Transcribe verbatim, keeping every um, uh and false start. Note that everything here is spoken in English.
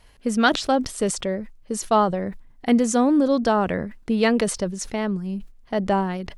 his much-loved sister, his father, and his own little daughter, the youngest of his family, had died.